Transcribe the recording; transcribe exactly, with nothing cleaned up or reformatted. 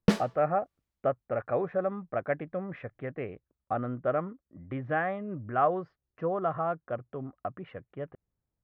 अतः तत्र कौशलं प्रकटितुं शक्यते अनन्तरं डिज़ैन् ब्लौस् चोलः कर्तुम् अपि शक्यते